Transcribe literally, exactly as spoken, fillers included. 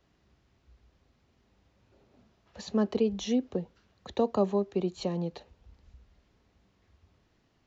посмотреть джипы кто кого перетянет